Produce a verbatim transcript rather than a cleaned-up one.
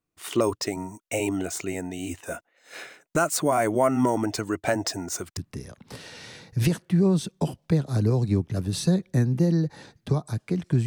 floating aimlessly in the ether. That's why one moment of repentance of terre. Virtuose hors pair à l'orgue et au clavecin, Handel doit à quelques